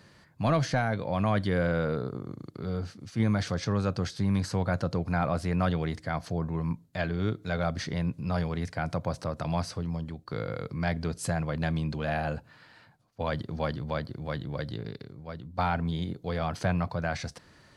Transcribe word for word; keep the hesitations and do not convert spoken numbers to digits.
Manapság a nagy ö, ö, filmes vagy sorozatos streaming szolgáltatóknál azért nagyon ritkán fordul elő, legalábbis én nagyon ritkán tapasztaltam azt, hogy mondjuk ö, megdöccen, vagy nem indul el, vagy, vagy, vagy, vagy, vagy, vagy bármi olyan fennakadás. Azt